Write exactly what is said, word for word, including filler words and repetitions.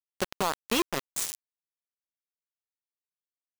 the plot deepens.